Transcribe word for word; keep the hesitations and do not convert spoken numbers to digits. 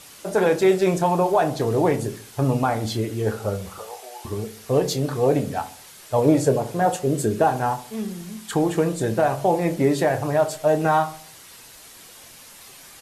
这个接近差不多万九的位置，他们卖一些也很合乎合合情合理的，懂意思吗？他们要存子弹啊，嗯，储存子弹，后面跌下来他们要撑啊。